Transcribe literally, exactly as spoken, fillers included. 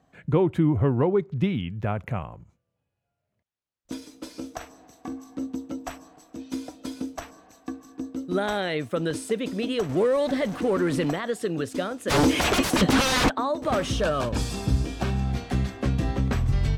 Go to heroic deed dot com. Live from the Civic Media World Headquarters in Madison, Wisconsin, it's the Todd Albar Show.